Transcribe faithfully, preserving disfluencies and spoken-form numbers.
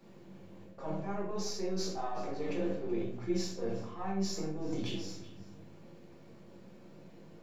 Comparable sales are projected to increase with high single digits.